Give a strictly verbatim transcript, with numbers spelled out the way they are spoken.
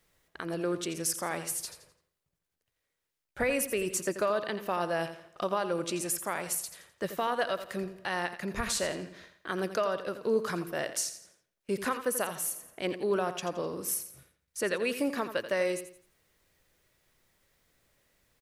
and the Lord Jesus Christ. Praise be to the God and Father of our Lord Jesus Christ, the Father of com- uh, compassion and the God of all comfort, who comforts us in all our troubles, so that we can comfort those